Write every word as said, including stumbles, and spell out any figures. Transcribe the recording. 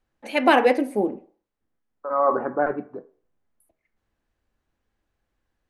بتحب عربيات الفول؟ اه، بحبها جدا.